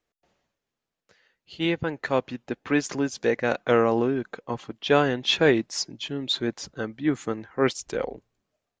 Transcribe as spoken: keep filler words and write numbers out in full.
He even copied the Priestley's Vega-era look of giant shades, jumpsuits and bouffant hairstyle.